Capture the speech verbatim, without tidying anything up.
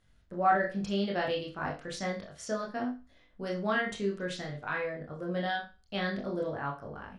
The water contained about eighty-five percent of silica, with one or two percent of iron, alumina, and a little alkali.